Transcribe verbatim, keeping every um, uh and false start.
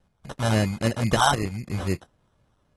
En, en, en daarin is het